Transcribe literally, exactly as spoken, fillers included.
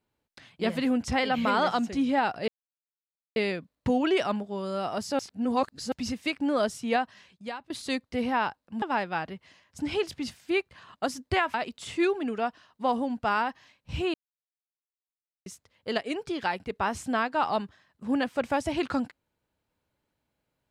Ja, ja fordi hun taler meget om ting. de her øh, boligområder, og så nu hugger så specifikt ned og siger, jeg besøgte det her, hvad var det? Sådan helt specifikt, og så derfra i tyve minutter, hvor hun bare helt eller indirekte bare snakker om, hun er for det første helt konkret